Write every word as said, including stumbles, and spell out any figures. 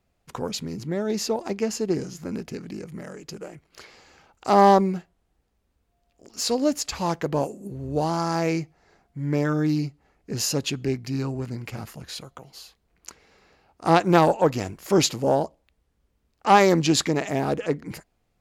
of course, means Mary, so I guess it is the Nativity of Mary today. Um, so let's talk about why Mary is such a big deal within Catholic circles. Uh, now, again, first of all, I am just going to add,